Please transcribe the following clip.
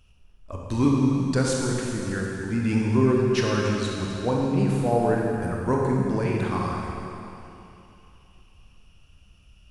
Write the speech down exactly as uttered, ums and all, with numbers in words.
A blue, desperate figure leading lurid charges with one knee forward and a broken blade high.